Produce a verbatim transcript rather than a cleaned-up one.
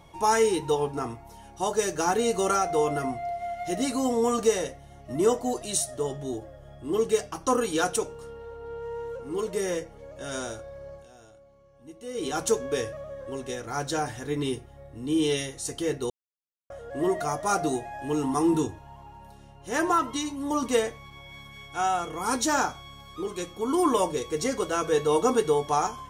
pai donam hoke gari gora donam hedigu ngulge nyoku is dobu ngulge ator yachok ngulge uh, uh, nite yachok be ngulge raja herini nie seke do ngul kapadu ngul mangdu hemabdi ngulge uh, raja ngulge kulu loge keje godabe doga be dopa